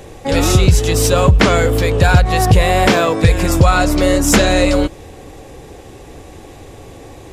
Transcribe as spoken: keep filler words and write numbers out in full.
Yeah, she's just so perfect, I just can't help it. Cause wise men say